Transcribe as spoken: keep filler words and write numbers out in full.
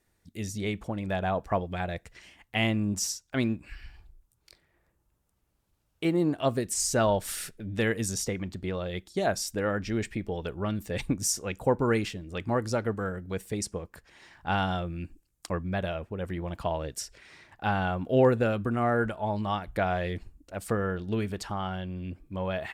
is Ye pointing that out problematic? And I mean, in and of itself, there is a statement to be like, yes, there are Jewish people that run things like corporations, like Mark Zuckerberg with Facebook, um, or Meta, whatever you want to call it, um, or the Bernard Arnault guy for Louis Vuitton, Moet